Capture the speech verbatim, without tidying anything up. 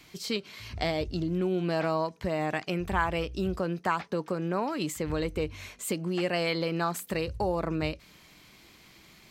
Eh, il numero per entrare in contatto con noi se volete seguire le nostre orme.